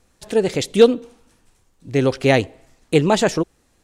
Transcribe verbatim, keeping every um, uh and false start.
de gestión de los que hay, el más absoluto.